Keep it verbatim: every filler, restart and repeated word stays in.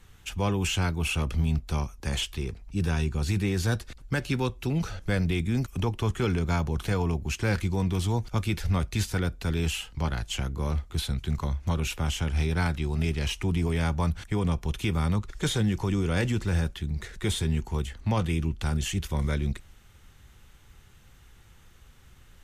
s valóságosabb, mint a testé. Idáig az idézet. Meghívottunk, vendégünk, dr. Köllő Gábor teológus lelkigondozó, akit nagy tisztelettel és barátsággal köszöntünk a Marosvásárhelyi Rádió négyes stúdiójában. Jó napot kívánok! Köszönjük, hogy újra együtt lehetünk, köszönjük, hogy ma délután is itt van velünk.